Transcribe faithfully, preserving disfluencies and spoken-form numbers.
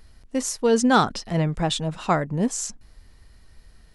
This was not an impression of hardness.